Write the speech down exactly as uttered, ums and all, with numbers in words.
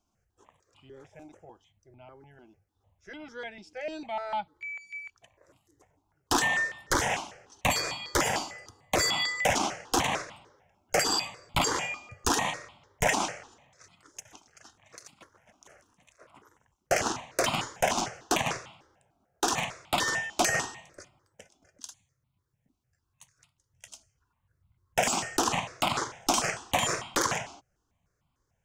Just stand the course. Give an eye when you're ready. Shoes ready. Stand by.